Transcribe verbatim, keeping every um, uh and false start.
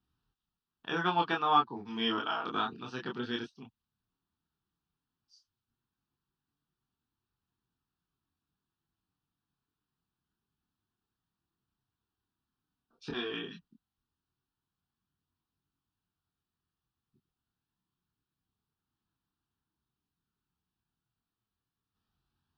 Es como que no va conmigo, la verdad. No sé qué prefieres tú. Sí,